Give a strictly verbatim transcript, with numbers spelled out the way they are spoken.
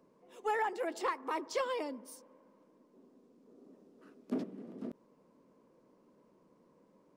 We're under attack by giants!